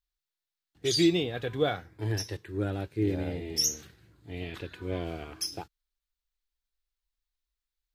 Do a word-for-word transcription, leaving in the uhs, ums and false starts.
Baby ini ada dua. Eh, ada dua lagi ya. Nih. Nih ada dua.